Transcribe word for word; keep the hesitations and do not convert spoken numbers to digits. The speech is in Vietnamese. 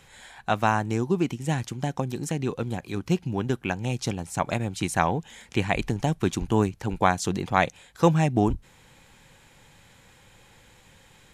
Và nếu quý vị thính giả chúng ta có những giai điệu âm nhạc yêu thích muốn được lắng nghe trên làn sóng ép em chín sáu thì hãy tương tác với chúng tôi thông qua số điện thoại không hai bốn